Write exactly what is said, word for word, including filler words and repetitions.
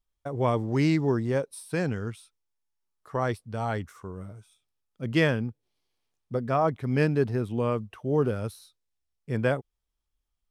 While we were yet sinners, Christ died for us. Again, but God commended his love toward us in that